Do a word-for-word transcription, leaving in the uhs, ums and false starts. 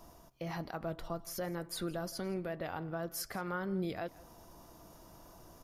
Er hat aber trotz seiner Zulassung bei der Anwaltskammer nie als